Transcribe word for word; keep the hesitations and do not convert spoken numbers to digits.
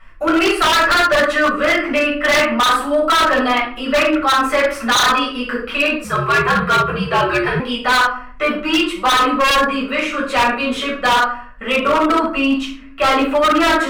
उन्नीस सौ अठहत्तर च विल्क ने क्रेग मासुओका कन्नै इवेंट कॉन्सेप्ट्स नां दी एक खेड संवर्धक कंपनी दा गठन कीता ते बीच वालीबॉल दी विश्व चैंपियनशिप दा रेडोंडो बीच कैलिफोर्निया च